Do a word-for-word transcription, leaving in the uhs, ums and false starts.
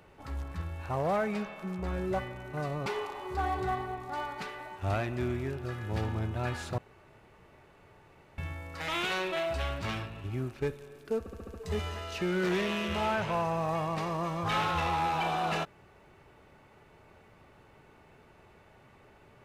How are you, my love? My love. I knew you the moment I saw you. Fit the picture in my heart.